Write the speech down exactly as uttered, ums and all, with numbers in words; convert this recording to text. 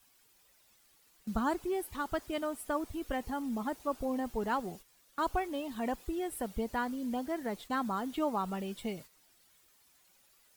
ભારતીય સ્થાપત્યનો સૌથી પ્રથમ મહત્વપૂર્ણ પુરાવો આપણને હડપ્પીય સભ્યતાની નગર રચનામાં જોવા મળે છે.